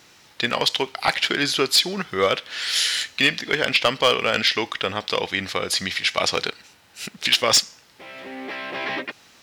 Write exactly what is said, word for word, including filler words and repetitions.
den Ausdruck aktuelle Situation hört, nehmt euch einen Stammball oder einen Schluck, dann habt ihr auf jeden Fall ziemlich viel Spaß heute. Viel Spaß!